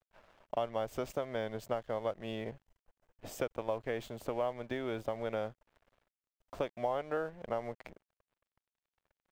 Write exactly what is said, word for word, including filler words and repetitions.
on my system, and it's not going to let me set the location. So what I'm going to do is I'm going to click monitor, and I'm going to